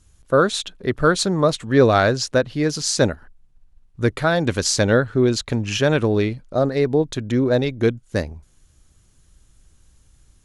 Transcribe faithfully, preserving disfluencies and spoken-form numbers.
First, a person must realize that he is a sinner, the kind of a sinner who is congenitally unable to do any good thing.